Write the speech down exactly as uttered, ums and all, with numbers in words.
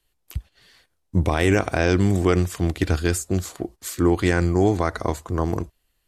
Beide Alben wurden vom Gitarristen Florian Nowak aufgenommen und